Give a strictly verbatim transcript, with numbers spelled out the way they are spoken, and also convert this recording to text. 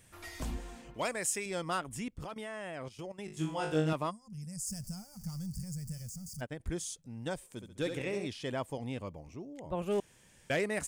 Oui, mais c'est un mardi, première journée du mois de novembre. Il est sept heures, quand même très intéressant ce matin, plus neuf degrés. Sheila Fournier, rebonjour. Bonjour. Bien, merci